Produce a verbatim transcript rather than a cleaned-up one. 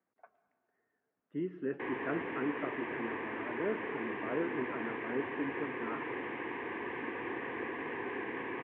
Dies lässt sich ganz einfach mit einer Waage, einem Ball und einer Ballpumpe nachweisen.